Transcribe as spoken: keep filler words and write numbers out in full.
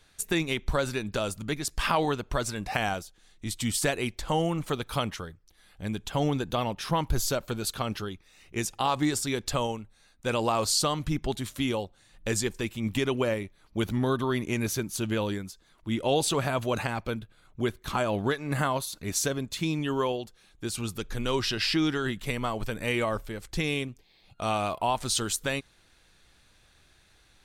thing a president does, the biggest power the president has, is to set a tone for the country. And the tone that Donald Trump has set for this country is obviously a tone that allows some people to feel as if they can get away with murdering innocent civilians. We also have what happened with Kyle Rittenhouse, a seventeen-year-old. This was the Kenosha shooter. He came out with an A R fifteen. Uh, officers thank